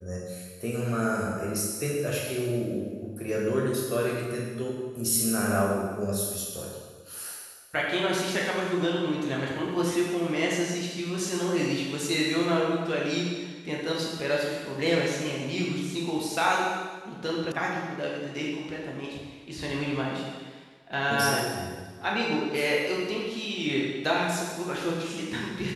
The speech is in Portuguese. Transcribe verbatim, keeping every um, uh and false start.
né? Tem uma, eles tentam, acho que o, o, o criador da história ele tentou ensinar algo com a sua história. Pra quem não assiste acaba julgando muito, né? Mas quando você começa a assistir, você não resiste. Você vê o Naruto ali tentando superar seus problemas, sem amigos, desengonçado, lutando pra cada da vida dele completamente. Isso é anime demais. Ah, amigo, é, eu tenho que dar essa pro cachorro aqui, ele tá me